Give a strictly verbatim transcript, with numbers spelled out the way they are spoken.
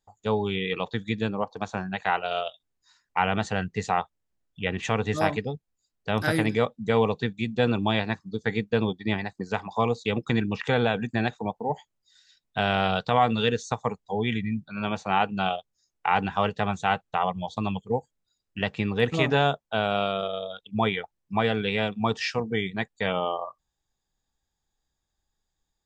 جو لطيف جدا. رحت مثلا هناك على على مثلا تسعة، يعني في شهر تسعة اه. كده. تمام. فكان ايوه. الجو جو لطيف جدا، المياه هناك نظيفه جدا، والدنيا هناك مش زحمه خالص. هي ممكن المشكله اللي قابلتنا هناك في مطروح، آه طبعا غير السفر الطويل، ان إننا مثلا قعدنا قعدنا حوالي ثمان ساعات على ما وصلنا مطروح. لكن غير اه. كده آه الميه الميه اللي هي ميه الشرب هناك